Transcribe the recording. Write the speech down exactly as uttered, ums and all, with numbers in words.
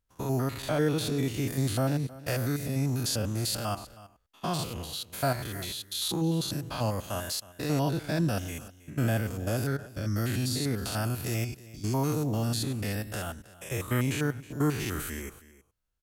who worked tirelessly to keep things running, everything would suddenly stop. Hospitals, factories, schools, and power plants, they all depend on you. No matter the weather, emergency, or time of day, you're the ones who get it done. At Grainger, we're here for you.